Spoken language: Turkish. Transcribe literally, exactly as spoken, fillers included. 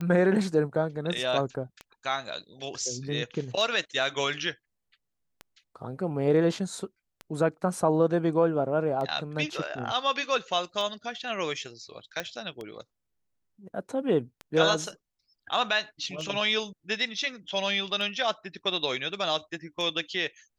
Meyreles derim kanka. Nasıl Ya kanka? kanka go- s- e, Benimkini. forvet ya, golcü. Kanka Meyreles'in su- uzaktan salladığı bir gol var var ya Ya aklından bir çıkmıyor. ama bir gol. Falcao'nun kaç tane rövaşatası var? Kaç tane golü var? Ya tabii biraz Galatasaray ama ben şimdi son on yıl dediğin için son on yıldan önce Atletico'da da oynuyordu. Ben Atletico'daki